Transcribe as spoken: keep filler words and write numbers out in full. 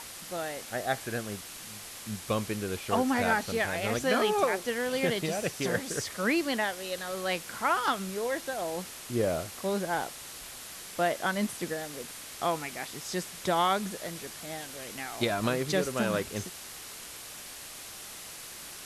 but I accidentally bump into the shorts. Oh my gosh, yeah, I I'm accidentally like, no! tapped it earlier and it just started screaming at me, and I was like, calm yourself. Yeah. Close up. But on Instagram, it's, oh my gosh, it's just dogs and Japan right now. Yeah, my, if you just go to my, like, Inst-